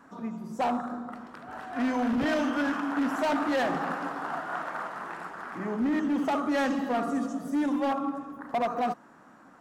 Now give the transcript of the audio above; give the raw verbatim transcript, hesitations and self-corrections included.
Espírito Santo e humilde e sapiente. E humilde e sapiente Francisco Silva para trás.